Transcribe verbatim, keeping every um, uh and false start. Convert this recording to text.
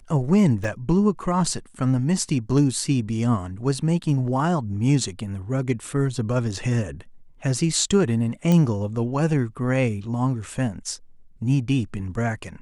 A wind that blew across it from the misty blue sea beyond was making wild music in the rugged firs above his head as he stood in an angle of the weather-gray longer fence, knee-deep in bracken.